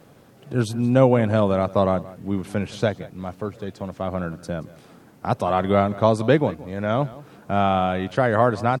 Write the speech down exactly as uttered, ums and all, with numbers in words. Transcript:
There's no way in hell that I thought I'd, we would finish second in my first Daytona five hundred attempt. I thought I'd go out and cause a big one, you know. Uh, you try your hardest not